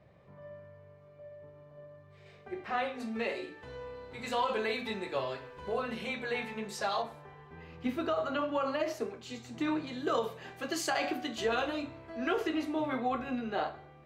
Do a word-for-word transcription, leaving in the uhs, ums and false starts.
It pains me because I believed in the guy more than he believed in himself. You forgot the number one lesson, which is to do what you love for the sake of the journey. Nothing is more rewarding than that.